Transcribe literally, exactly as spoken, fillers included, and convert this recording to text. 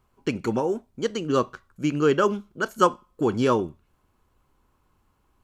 tỉnh kiểu mẫu nhất định được vì người đông, đất rộng, của nhiều.